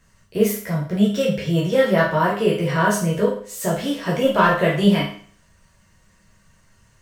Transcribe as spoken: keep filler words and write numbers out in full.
इस कंपनी के भेदिया व्यापार के इतिहास ने तो सभी हदें पार कर दी हैं।